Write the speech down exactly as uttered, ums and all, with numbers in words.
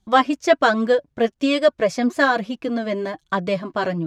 വഹിച്ച പങ്ക് പ്രത്യേക പ്രശംസ അർഹിക്കുന്നുവെന്ന് അദ്ദേഹം പറഞ്ഞു.